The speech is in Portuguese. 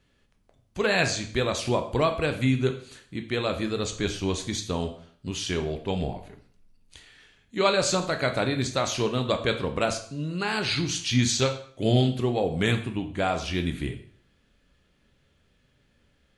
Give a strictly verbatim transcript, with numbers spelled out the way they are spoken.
Preze pela sua própria vida e pela vida das pessoas que estão no seu automóvel. E olha, Santa Catarina está acionando a Petrobras na justiça contra o aumento do gás G N V.